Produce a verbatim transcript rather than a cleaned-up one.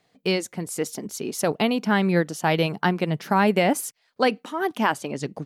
is consistency. So anytime you're deciding, I'm going to try this, like podcasting is a